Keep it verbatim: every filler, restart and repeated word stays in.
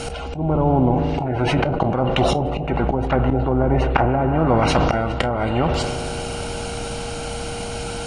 Número uno, necesitas comprar tu hosting que te cuesta diez dólares al año, lo vas a pagar cada año.